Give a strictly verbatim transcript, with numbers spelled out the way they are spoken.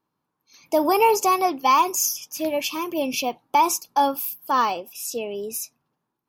The winners then advanced to the Championship Best of Five series.